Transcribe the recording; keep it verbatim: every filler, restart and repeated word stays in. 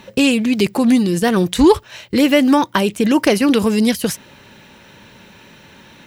et élus des communes alentours. L'événement a été l'occasion de revenir sur